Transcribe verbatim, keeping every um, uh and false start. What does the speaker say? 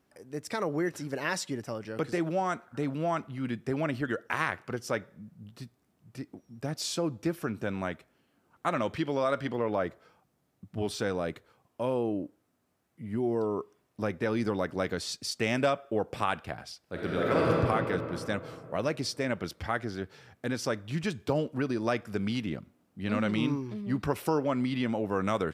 it's kind of weird to even ask you to tell a joke. But they want they want you to they want to hear your act. But it's like d d that's so different than like I don't know. People a lot of people are like will say like, oh, you're like they'll either like like a stand up or podcast. Like they'll be like, I like a podcast but stand up, or I like a stand up as podcast. And it's like you just don't really like the medium. You know what I mean? Mm-hmm. You prefer one medium over another.